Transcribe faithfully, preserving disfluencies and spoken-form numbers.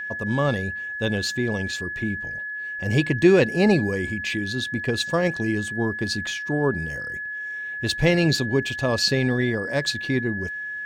about the money than his feelings for people. And he could do it any way he chooses because, frankly, his work is extraordinary. His paintings of Wichita scenery are executed with